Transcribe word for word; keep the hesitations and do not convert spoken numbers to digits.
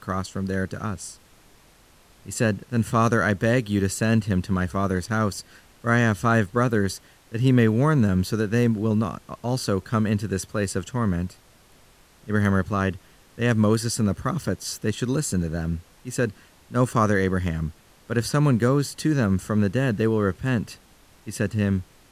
across from there to us." He said, "Then, Father, I beg you to send him to my father's house, for I have five brothers, that he may warn them, so that they will not also come into this place of torment." Abraham replied, "They have Moses and the prophets. They should listen to them." He said, "No, Father Abraham, but if someone goes to them from the dead, they will repent." He said to him,